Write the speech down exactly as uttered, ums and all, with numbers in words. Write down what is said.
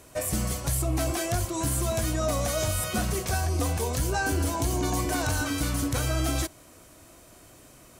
Asomarme a tus sueños, platicando con la luna cada noche.